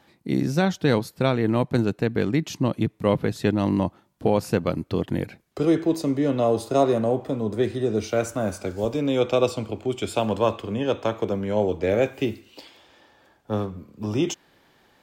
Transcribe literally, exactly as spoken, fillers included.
I zašto je Australian Open za tebe lično i profesionalno poseban turnir? Prvi put sam bio na Australian Openu dve hiljade šesnaeste. godine i od tada sam propustio samo dva turnira, tako da mi je ovo deveti. Lično